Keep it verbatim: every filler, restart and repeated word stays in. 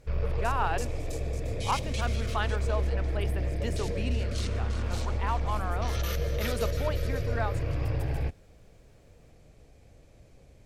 With God, oftentimes we find ourselves in a place that is disobedient to God because we're out on our own. And it was a point here throughout